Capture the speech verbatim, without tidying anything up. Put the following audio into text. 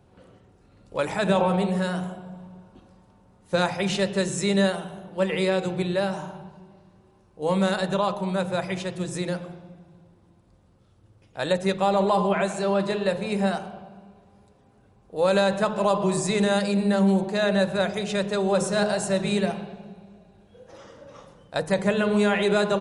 والحذر منها فاحشة الزنا والعياذ بالله. وما أدراكم ما فاحشة الزنا التي قال الله عز وجل فيها: ولا تقربوا الزنا إنه كان فاحشة وساء سبيلا. أتكلم يا عباد الله